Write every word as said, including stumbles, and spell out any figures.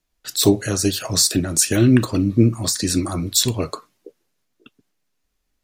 zog er sich aus finanziellen Gründen aus diesem Amt zurück.